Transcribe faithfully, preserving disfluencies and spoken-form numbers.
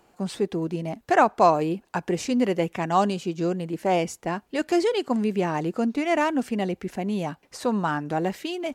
consuetudine. Però poi, a prescindere dai canonici giorni di festa, le occasioni conviviali continueranno fino all'Epifania, sommando alla fine